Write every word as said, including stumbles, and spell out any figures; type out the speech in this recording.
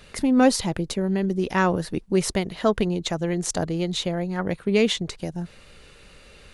makes me most happy to remember the hours we, we spent helping each other in study and sharing our recreation together.